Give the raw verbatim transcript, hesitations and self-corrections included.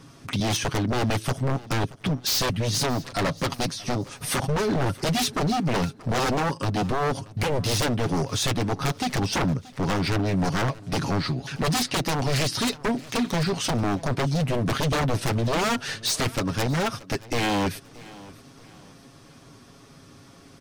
Pliée sur elle-même et formant un tout séduisant à la perfection formelle, est disponible moyennant un débord d'une dizaine d'euros. C'est démocratique en somme pour un jeune Morin des grands jours. Le disque a été enregistré en quelques jours seulement en compagnie d'une brigade familiale, Stéphane Reinhardt et